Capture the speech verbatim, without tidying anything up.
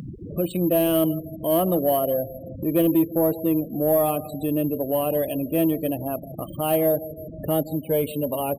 pushing down on the water, you're going to be forcing more oxygen into the water, and again, you're going to have a higher concentration of oxygen